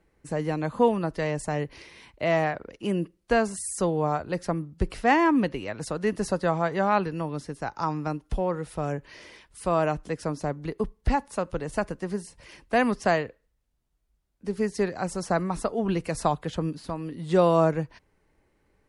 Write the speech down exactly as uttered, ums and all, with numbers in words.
så här generation att jag är så här, eh, inte så liksom bekväm med det eller så. Det är inte så att jag har, jag har aldrig någonsin så här använt porr för, för att liksom så här bli upphetsad på det sättet. Det finns däremot så här, det finns ju alltså så här massa olika saker som, som gör